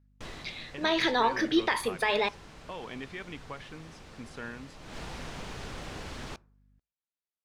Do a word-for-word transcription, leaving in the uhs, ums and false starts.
ไม่ค่ะน้องคือพี่ตัดสินใจแล้ว Oh, and if you have any questions, concerns